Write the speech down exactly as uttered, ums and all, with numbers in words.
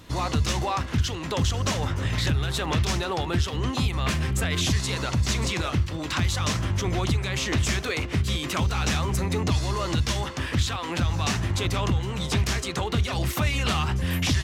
瓜的得瓜，种豆收豆，忍了这么多年了，我们容易吗？在世界的经济的舞台上，中国应该是绝对一条大梁。曾经捣过乱的都让让吧，这条龙已经抬起头的要飞了。